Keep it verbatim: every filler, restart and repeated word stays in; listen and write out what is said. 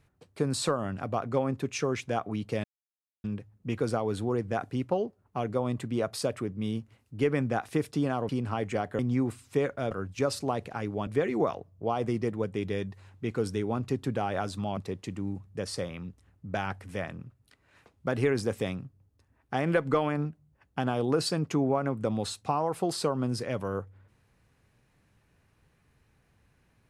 concerned about going to church that weekend because I was worried that people are going to be upset with me, given that fifteen out of fifteen hijackers knew fair, uh, just like I want very well why they did what they did, because they wanted to die as wanted to do the same back then. But here's the thing. I ended up going and I listened to one of the most powerful sermons ever